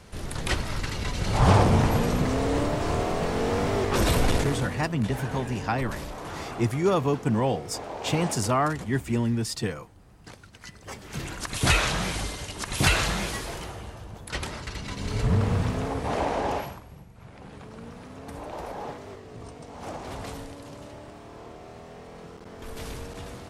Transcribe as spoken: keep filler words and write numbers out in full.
Are having difficulty hiring. If you have open roles, chances are you're feeling this too.